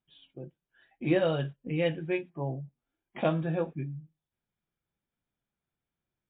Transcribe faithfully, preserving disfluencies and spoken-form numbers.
whispered. He heard he had a big ball come to help him.